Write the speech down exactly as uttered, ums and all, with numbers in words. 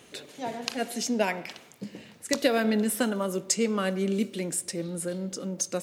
Ja, ganz herzlichen Dank. Es gibt ja bei Ministern immer so Themen, die Lieblingsthemen sind. Und das